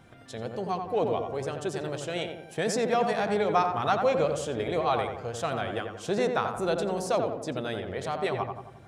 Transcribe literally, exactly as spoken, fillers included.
整个动画过渡啊，不会像之前那么生硬。全系标配 I P 六八，马达规格是零六二零，和上一代一样，实际打字的震动效果基本呢也没啥变化。